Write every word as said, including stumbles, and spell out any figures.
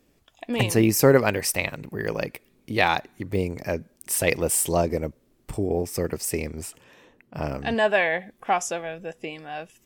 I mean, and so you sort of understand where you're like, yeah, you're being a sightless slug in a pool sort of seems. Um, another crossover of the theme of